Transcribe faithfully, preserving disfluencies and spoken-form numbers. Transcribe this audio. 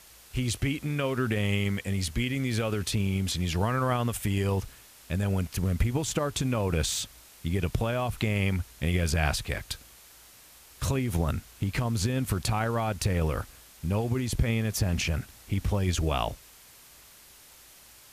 he's beating Notre Dame and he's beating these other teams and he's running around the field. And then when when people start to notice, you get a playoff game and he gets ass kicked. Cleveland, he comes in for Tyrod Taylor. Nobody's paying attention. He plays well.